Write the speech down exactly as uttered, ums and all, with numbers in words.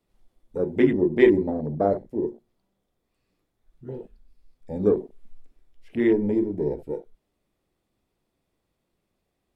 that beaver bit him on the back foot. Really? And look, scared me to death.